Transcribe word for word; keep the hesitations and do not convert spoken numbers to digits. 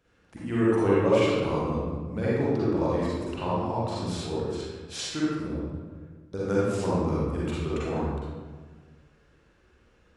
The Iroquois rushed upon them, mangled their bodies with tomahawks and swords, stripped them, and then flung them into the torrent.